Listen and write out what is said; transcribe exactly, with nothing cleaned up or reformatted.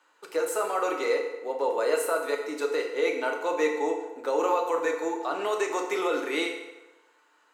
ಕೆಲಸ ಮಾಡೋರ್ಗೆ ಒಬ್ಬ ವಯಸ್ಸಾದ ವ್ಯಕ್ತಿ ಜೊತೆ ಹೇಗ್ ನಡ್ಕೋಬೇಕು, ಗೌರವ ಕೊಡ್ಬೇಕು ಅನ್ನೋದೇ ಗೊತ್ತಿಲ್ವಲ್ರಿ.